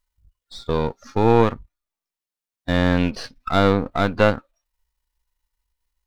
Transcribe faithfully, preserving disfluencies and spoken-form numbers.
So four, and I I that